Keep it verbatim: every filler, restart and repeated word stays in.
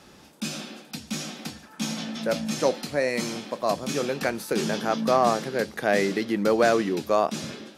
จะจบเพลงประกอบภาพยนตร์เรื่องกันสื่อนะครับก็ถ้าเกิดใครได้ยินแว่วๆอยู่ก็